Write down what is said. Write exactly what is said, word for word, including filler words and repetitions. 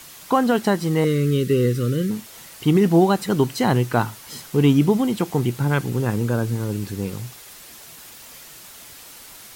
특권 절차 진행에 대해서는 비밀 보호 가치가 높지 않을까. 오히려 이 부분이 조금 비판할 부분이 아닌가라는 생각이 좀 드네요.